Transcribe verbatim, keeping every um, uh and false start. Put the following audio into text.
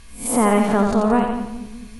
Said I felt alright.